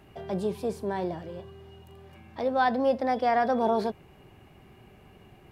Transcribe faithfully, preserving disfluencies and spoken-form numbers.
अजीब सी स्माइल आ रही है। अरे वो आदमी इतना कह रहा था भरोसा